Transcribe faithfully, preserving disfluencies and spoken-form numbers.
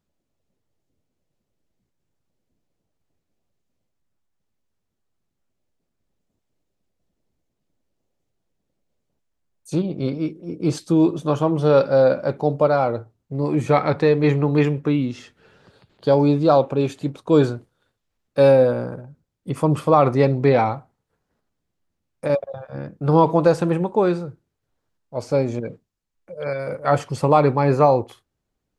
Sim, e, e, e se, tu- se nós vamos a, a- a comparar, no- já até mesmo no mesmo país, que é o ideal para este tipo de coisa, eh, e formos falar de N B A, eh, não acontece a mesma coisa. Ou seja, eh, acho que o salário mais alto.